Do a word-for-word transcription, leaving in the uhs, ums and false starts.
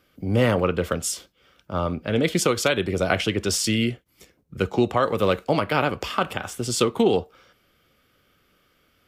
man, what a difference. Um, and it makes me so excited because I actually get to see the cool part where they're like, oh my God, I have a podcast. This is so cool.